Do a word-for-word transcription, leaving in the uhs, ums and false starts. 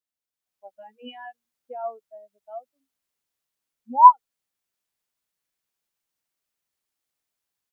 पता नहीं यार क्या होता है, बताओ तुम। मौत।